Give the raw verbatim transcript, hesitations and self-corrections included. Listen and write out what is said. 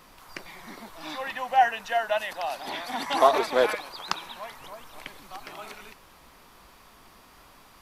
Sure you do better than Jared any cause. Smith.